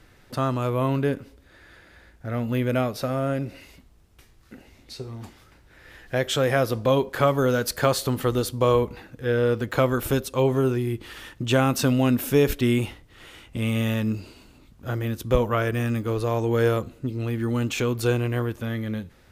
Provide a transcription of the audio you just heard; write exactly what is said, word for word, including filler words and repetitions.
Time I've owned it, I don't leave it outside. So actually has a boat cover that's custom for this boat. Uh, the cover fits over the Johnson one fifty, and I mean it's built right in. It goes all the way up. You can leave your windshields in and everything, and it